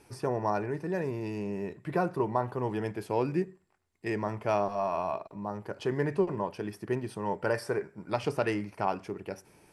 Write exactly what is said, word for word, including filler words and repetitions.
Siamo male, noi italiani più che altro mancano ovviamente soldi e manca, manca, cioè in Benetton no, cioè gli stipendi sono per essere, lascia stare il calcio perché ha